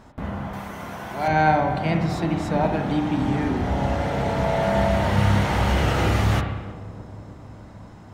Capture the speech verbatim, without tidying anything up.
Wow, Kansas City Southern D P U.